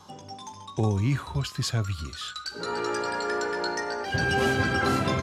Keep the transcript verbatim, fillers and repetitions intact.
Ο ήχος της αυγής.